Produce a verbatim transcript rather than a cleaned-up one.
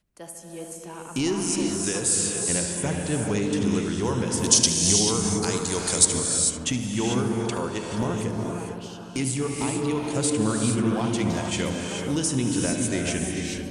Is this an effective way to deliver your message to your ideal customer, to your target market? Is your ideal customer even watching that show, listening to that station?